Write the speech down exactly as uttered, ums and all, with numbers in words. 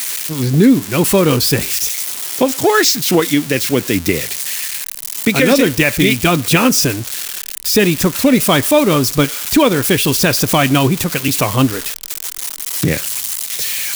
It was new. No photos saved. Well, of course, it's what you. That's what they did. Because another it, deputy, it, Doug Johnson, said he took twenty-five photos, but two other officials testified no, he took at least one hundred. Yeah.